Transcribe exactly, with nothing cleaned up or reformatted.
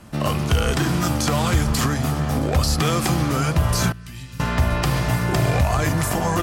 I'm dead in the diary, was never meant to be. Waiting for a